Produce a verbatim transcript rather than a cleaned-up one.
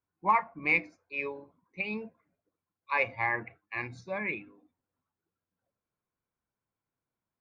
What makes you think I had answered you?